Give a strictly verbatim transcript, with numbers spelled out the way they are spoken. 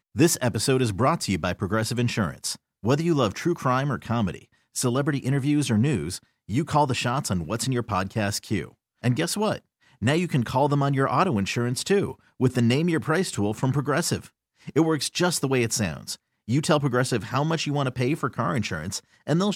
This episode is brought to you by Progressive Insurance. Whether you love true crime or comedy, celebrity interviews or news, you call the shots on what's in your podcast queue. And guess what? Now you can call them on your auto insurance too with the Name Your Price tool from Progressive. It works just the way it sounds. You tell Progressive how much you want to pay for car insurance, and they'll